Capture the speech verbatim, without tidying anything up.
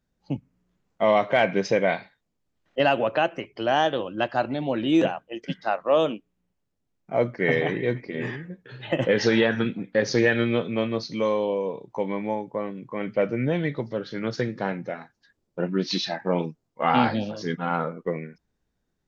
Aguacate será. El aguacate, claro, la carne molida, el chicharrón. Ok, ok. Eso ya no, eso ya no, no- no nos lo comemos con, con el plato endémico, pero sí nos encanta. Por ejemplo, el chicharrón. Ay, Ujú. fascinado con eso.